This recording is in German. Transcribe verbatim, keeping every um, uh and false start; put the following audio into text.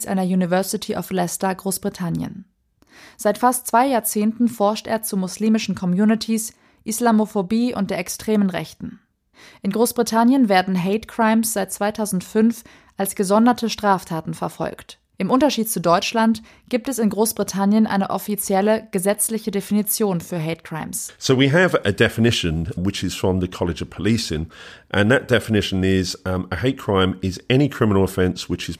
an der University of Leicester, Großbritannien. Seit fast zwei Jahrzehnten forscht er zu muslimischen Communities, Islamophobie und der extremen Rechten. In Großbritannien werden Hate Crimes seit zweitausendfünf als gesonderte Straftaten verfolgt. Im Unterschied zu Deutschland gibt es in Großbritannien eine offizielle gesetzliche Definition für Hate Crimes. So we have a definition which is from the College of Policing, and that definition is um, a hate crime is any criminal offence which is